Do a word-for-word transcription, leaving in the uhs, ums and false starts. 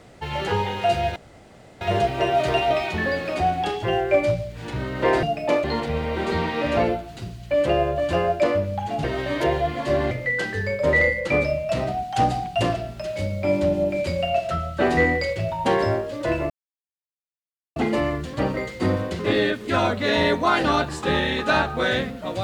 If you're gay, why not stay that way?